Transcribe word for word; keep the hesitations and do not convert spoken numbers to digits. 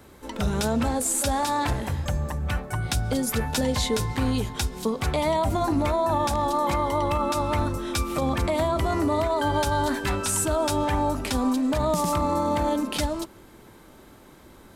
By my side is the place you'll be forevermore, forevermore. So come on, come